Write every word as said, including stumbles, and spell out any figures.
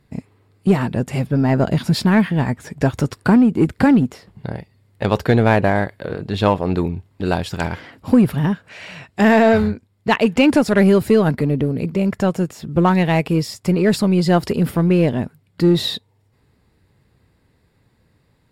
ja, dat heeft bij mij wel echt een snaar geraakt. Ik dacht, dat kan niet, dit kan niet. Nee. En wat kunnen wij daar uh, er zelf aan doen, de luisteraar? Goeie vraag. Um, ja. Nou, ik denk dat we er heel veel aan kunnen doen. Ik denk dat het belangrijk is ten eerste om jezelf te informeren. Dus